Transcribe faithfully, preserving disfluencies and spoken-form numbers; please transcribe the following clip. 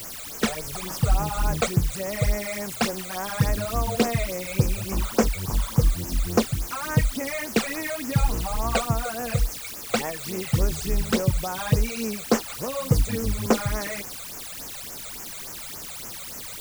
As we start to dance the night away, I can feel your heart as you pushing your body close to mine.